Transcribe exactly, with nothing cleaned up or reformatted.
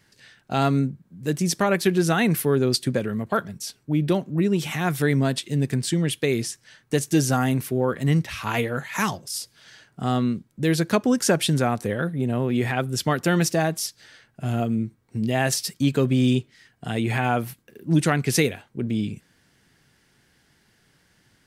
um, that these products are designed for those two bedroom apartments. We don't really have very much in the consumer space that's designed for an entire house. Um, there's a couple exceptions out there. You know, you have the smart thermostats, um, Nest, Ecobee, uh, you have Lutron Caseta would be